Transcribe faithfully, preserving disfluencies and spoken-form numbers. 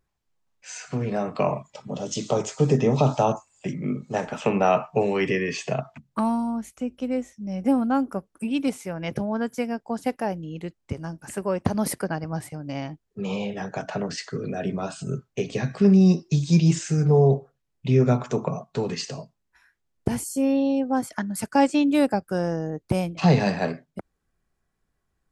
すごいなんか、友達いっぱい作っててよかったっていう、なんかそんな思い出でした。ああ、素敵ですね。でもなんかいいですよね。友達がこう世界にいるってなんかすごい楽しくなりますよね。ねえ、なんか楽しくなります。え、逆にイギリスの留学とかどうでした？私はあの社会人留学で、あはいはいのはい。